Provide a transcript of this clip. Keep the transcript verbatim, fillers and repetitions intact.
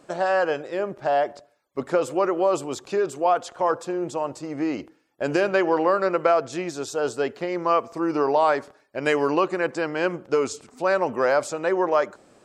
had an impact because what it was was kids watched cartoons on T V. And then they were learning about Jesus as they came up through their life, and they were looking at them in those flannel graphs, and they were like